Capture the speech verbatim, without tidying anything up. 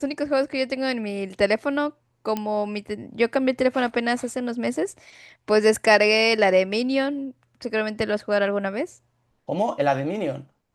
únicos juegos que yo tengo en mi teléfono, como mi te- yo cambié el teléfono apenas hace unos meses, pues descargué la de Minion, seguramente lo has jugado alguna vez. ¿Cómo? ¿El de Minion?